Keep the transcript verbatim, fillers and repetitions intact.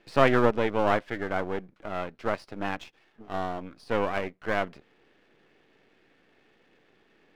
saw your red label, I figured I would uh, dress to match. Um, so I grabbed